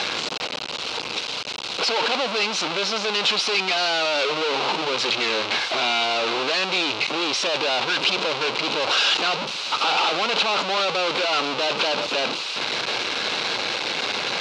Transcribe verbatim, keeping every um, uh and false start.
So a couple things. This is an interesting, uh, who was it here? Uh, Randy Lee said, uh, herd people, herd people. Now, I, I want to talk more about um, that, that, that